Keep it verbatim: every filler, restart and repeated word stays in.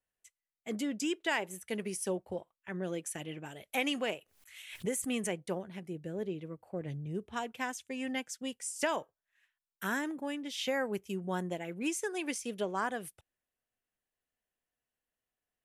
and do deep dives. It's going to be so cool. I'm really excited about it. Anyway, this means I don't have the ability to record a new podcast for you next week. So I'm going to share with you one that I recently received a lot of